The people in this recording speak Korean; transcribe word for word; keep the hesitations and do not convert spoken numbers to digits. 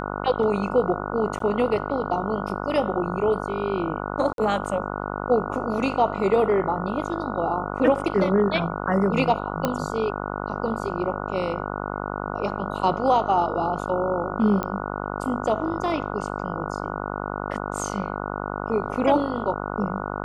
야, 너 이거 먹고 저녁에 또 남은 국 끓여 먹어 이러지. 맞아. 어, 그 우리가 배려를 많이 해주는 거야. 그렇기 그치, 때문에 우리가 알려고. 우리가 가끔씩 가끔씩 이렇게 약간 과부하가 와서 응, 진짜 혼자 있고 싶은 거지. 그치. 그 그런 것 같아. 응.